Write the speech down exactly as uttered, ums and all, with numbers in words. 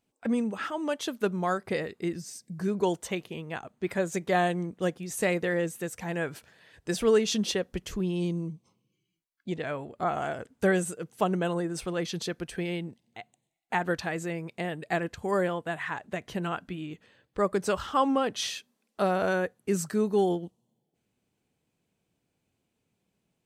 I mean, how much of the market is Google taking up? Because again, like you say, there is this kind of this relationship between, you know, uh, there is fundamentally this relationship between advertising and editorial that ha- that cannot be broken. So how much uh, is Google